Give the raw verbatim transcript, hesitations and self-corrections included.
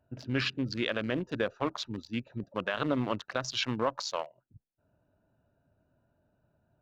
Und mischten sie Elemente der Volksmusik mit modernem und klassischem Rocksong.